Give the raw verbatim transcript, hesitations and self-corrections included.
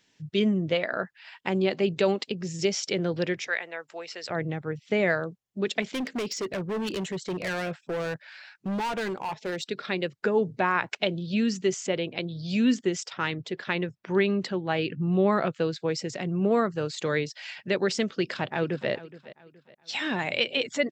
been there, and yet they don't exist in the literature and their voices are never there, which I think makes it a really interesting era for modern authors to kind of go back and use this setting and use this time to kind of bring to light more of those voices and more of those stories that were simply cut out of it. Yeah, it, it's an